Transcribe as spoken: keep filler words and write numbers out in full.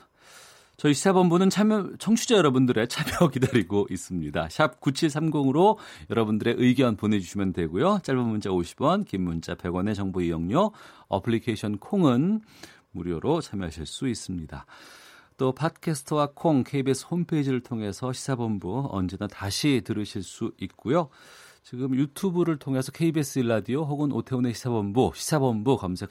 저희 시사본부는 참여, 청취자 여러분들의 참여 기다리고 있습니다. 샵 구칠삼공으로 여러분들의 의견 보내주시면 되고요. 짧은 문자 오십 원, 긴 문자 백 원의 정보 이용료, 어플리케이션 콩은 무료로 참여하실 수 있습니다. 또 팟캐스트와 콩, 케이비에스 홈페이지를 통해서 시사본부 언제나 다시 들으실 수 있고요. 지금 유튜브를 통해서 케이비에스 일 라디오 혹은 오태훈의 시사본부, 시사본부 검색하시면